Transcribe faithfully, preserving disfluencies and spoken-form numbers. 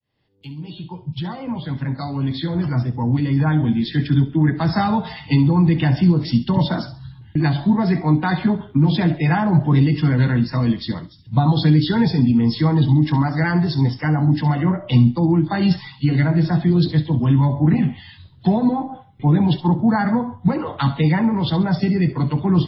En México ya hemos enfrentado elecciones, las de Coahuila e Hidalgo el dieciocho de octubre pasado, en donde que han sido exitosas. Las curvas de contagio no se alteraron por el hecho de haber realizado elecciones. Vamos a elecciones en dimensiones mucho más grandes, en escala mucho mayor en todo el país, y el gran desafío es que esto vuelva a ocurrir. ¿Cómo podemos procurarlo? Bueno, apegándonos a una serie de protocolos